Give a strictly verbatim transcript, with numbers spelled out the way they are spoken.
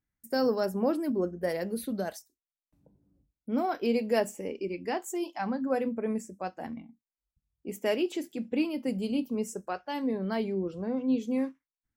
стала возможной благодаря государству. Но ирригация ирригацией, а мы говорим про Месопотамию. Исторически принято делить Месопотамию на южную, нижнюю,